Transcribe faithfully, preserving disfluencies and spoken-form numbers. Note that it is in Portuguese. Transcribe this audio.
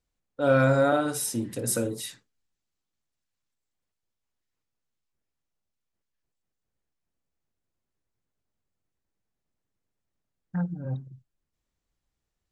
Ah, sim, interessante. Ah,